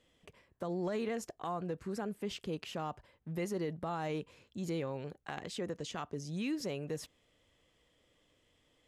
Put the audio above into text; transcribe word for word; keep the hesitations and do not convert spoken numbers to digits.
The latest on the Busan Fish Cake shop visited by Lee Jae-yong uh, showed that the shop is using this